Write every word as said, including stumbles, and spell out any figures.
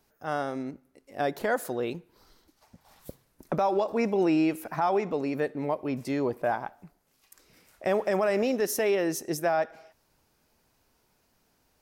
um, uh, carefully about what we believe, how we believe it, and what we do with that. And, and what I mean to say is, is that